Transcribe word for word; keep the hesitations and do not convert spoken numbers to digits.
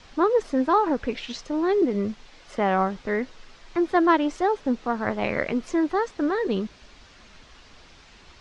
"Mamma sends all her pictures to London," said Arthur, "and somebody sells them for her there, and sends us the money."